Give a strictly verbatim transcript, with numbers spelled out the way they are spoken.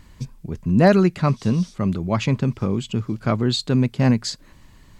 with Natalie Compton from the Washington Post, who covers the mechanics